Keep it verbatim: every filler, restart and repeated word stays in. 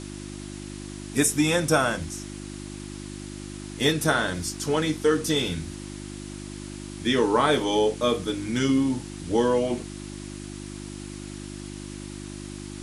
It's the end times. End times twenty thirteen. The arrival of the new world